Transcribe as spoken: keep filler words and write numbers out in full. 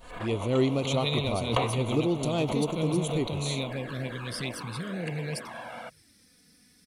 We are very much occupied and have little time to look at the newspapers.